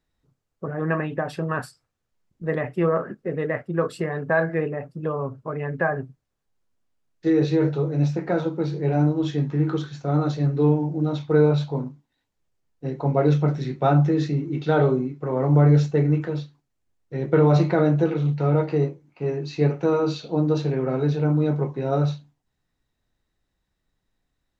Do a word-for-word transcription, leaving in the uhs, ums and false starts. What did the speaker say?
por ahí una meditación más del estilo, del estilo occidental que del estilo oriental. Sí, es cierto. En este caso, pues eran unos científicos que estaban haciendo unas pruebas con, eh, con varios participantes y, y claro, y probaron varias técnicas, eh, pero básicamente el resultado era que, que ciertas ondas cerebrales eran muy apropiadas